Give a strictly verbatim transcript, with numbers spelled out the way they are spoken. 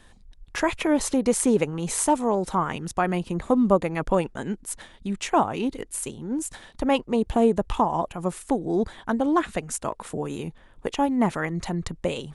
Treacherously deceiving me several times by making humbugging appointments, you tried, it seems, to make me play the part of a fool and a laughing-stock for you, which I never intend to be.